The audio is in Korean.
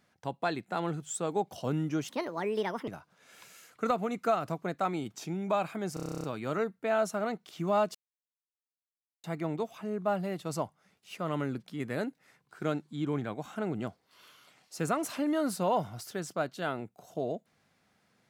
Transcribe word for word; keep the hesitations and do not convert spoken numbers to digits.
더 빨리 땀을 흡수하고 건조시키는 원리라고 합니다. 그러다 보니까 덕분에 땀이 증발하면서 열을 빼앗아가는 기화작용도 활발해져서 시원함을 느끼게 되는 그런 이론이라고 하는군요. 세상 살면서 스트레스 받지 않고